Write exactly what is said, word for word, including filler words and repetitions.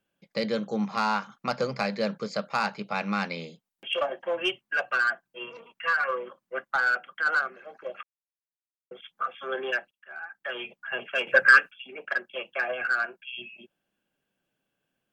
แต่เดือนกุมภามาถึงท้ายเดือนพฤษภาที่ผ่านมานี่ช่วงโควิดระบาดนี่ทางวัดป่าพุทธารามของพวกสามส่วนเนี่ยก็ได้ให้ใช้สถานที่ในการแจกจ่ายอาหารที่